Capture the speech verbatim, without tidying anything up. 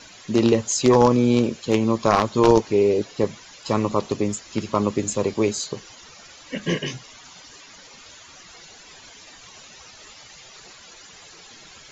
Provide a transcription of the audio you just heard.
delle azioni che hai notato che ti, ti hanno fatto pens- che ti fanno pensare questo.